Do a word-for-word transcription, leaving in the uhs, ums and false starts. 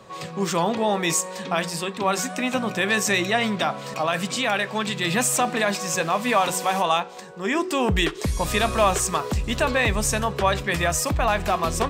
o João Gomes, às dezoito horas e trinta no T V Z. E ainda, a live diária com o D J G-Sample às dezenove horas vai rolar no YouTube. Confira a próxima. E também, você não pode perder a super live da Amazon